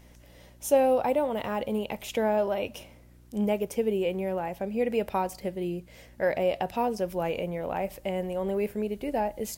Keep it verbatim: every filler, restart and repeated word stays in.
So I don't want to add any extra, like, negativity in your life. I'm here to be a positivity, or a, a positive light in your life, and the only way for me to do that is